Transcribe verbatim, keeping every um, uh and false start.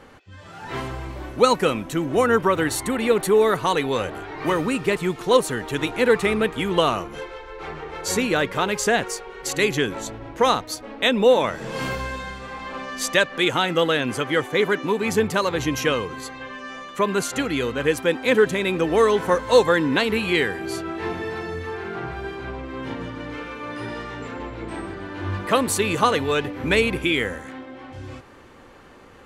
Welcome to Warner Brothers Studio Tour Hollywood, where we get you closer to the entertainment you love. See iconic sets, stages, props, and more. Step behind the lens of your favorite movies and television shows from the studio that has been entertaining the world for over ninety years. Come see Hollywood made here.